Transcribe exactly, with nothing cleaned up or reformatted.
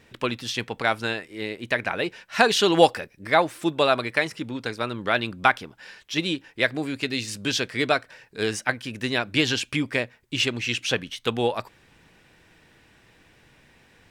politycznie poprawne i, i tak dalej. Herschel Walker grał w futbol amerykański, był tak zwanym running backiem, czyli jak mówił kiedyś Zbyszek Rybak z Arki Gdynia, bierzesz piłkę i się musisz przebić. To było akurat